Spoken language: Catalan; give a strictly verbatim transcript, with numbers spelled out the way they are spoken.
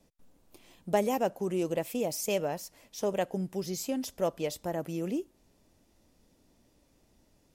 Ballava coreografies seves sobre composicions pròpies per a violí.